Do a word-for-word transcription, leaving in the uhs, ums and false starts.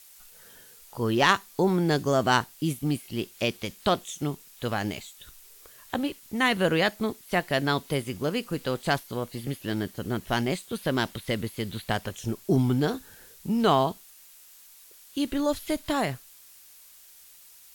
Коя умна глава измисли ете точно това нещо? Ами, най-вероятно, всяка една от тези глави, които участва в измисленето на това нещо, сама по себе си е достатъчно умна, но и е било все тая.